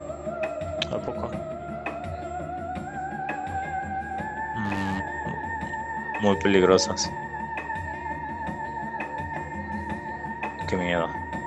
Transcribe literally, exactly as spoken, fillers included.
Ah, pourquoi? Mm, muy peligrosas. Qué miedo.